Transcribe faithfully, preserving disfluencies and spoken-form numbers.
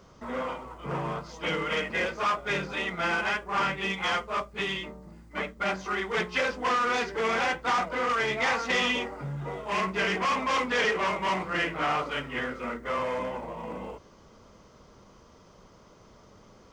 The student is a busy man at grinding out the pea. Macbeth's three witches were as good at doctoring as he. Bum day bum bum day bum bum three thousand years ago.